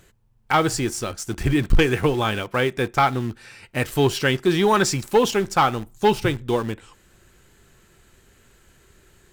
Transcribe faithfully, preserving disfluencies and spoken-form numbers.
obviously it sucks that they didn't play their whole lineup, right? That Tottenham at full strength, because you want to see full strength Tottenham, full strength Dortmund,